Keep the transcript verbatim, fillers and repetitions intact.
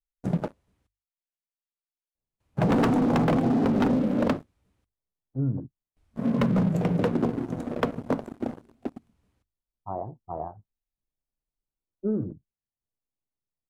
嗯，好呀，好呀。嗯。